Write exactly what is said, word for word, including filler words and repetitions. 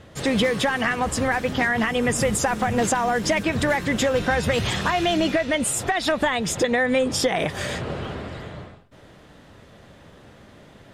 Studio John Hamilton, Ravi Karen, Hani Masood, Safwan Nazal, our Executive Director Julie Crosby. I'm Amy Goodman. Special thanks to Nermeen Sheikh.